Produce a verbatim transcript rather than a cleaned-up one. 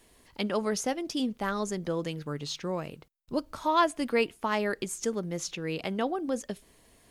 and over seventeen thousand buildings were destroyed. What caused the Great Fire is still a mystery, and no one was